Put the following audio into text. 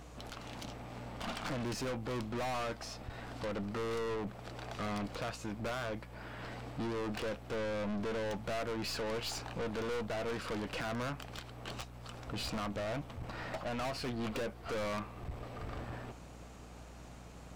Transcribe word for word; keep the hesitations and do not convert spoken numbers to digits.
And these little big blocks, or the blue um, plastic bag, you will get the little battery source, or the little battery for your camera, which is not bad. And also you get the